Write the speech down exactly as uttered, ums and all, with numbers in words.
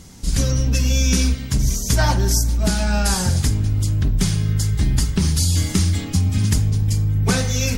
Can be satisfied when you